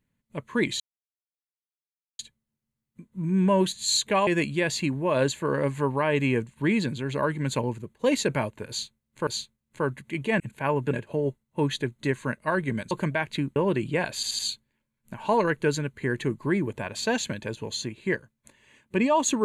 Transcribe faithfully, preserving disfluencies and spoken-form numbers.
a priest. Most scholars say that yes, he was, for a variety of reasons. There's arguments all over the place about this. For, for again, infallibility, a whole host of different arguments. I'll come back to ability, yes. Now, Hollerich doesn't appear to agree with that assessment, as we'll see here. But he also